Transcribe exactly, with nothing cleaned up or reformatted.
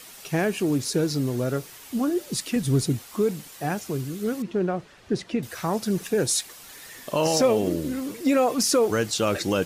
casually says in the letter, one of these kids was a good athlete. It really turned out this kid, Carlton Fisk. Oh, so, you know, so Red Sox legend.